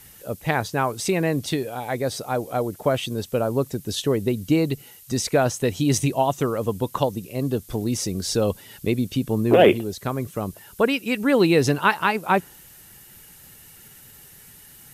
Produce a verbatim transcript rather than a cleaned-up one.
uh, passed. Now, C N N, too, I guess I, I would question this, but I looked at the story. They did discuss that he is the author of a book called The End of Policing, so maybe people knew right. where he was coming from. But it, it really is, and I... I, I